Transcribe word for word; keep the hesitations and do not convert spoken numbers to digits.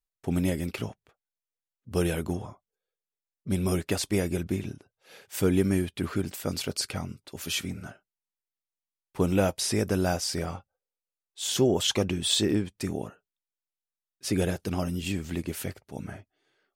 på min egen kropp. Börjar gå. Min mörka spegelbild följer mig ut ur skyltfönstrets kant och försvinner. På en löpsedel läser jag: så ska du se ut i år. Cigaretten har en ljuvlig effekt på mig